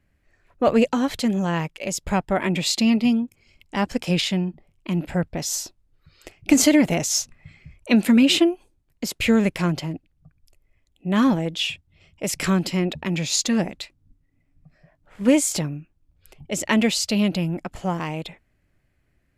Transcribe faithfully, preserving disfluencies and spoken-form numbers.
What we often lack is proper understanding, application, and purpose. Consider this. Information is purely content. Knowledge is content understood. Wisdom is understanding applied.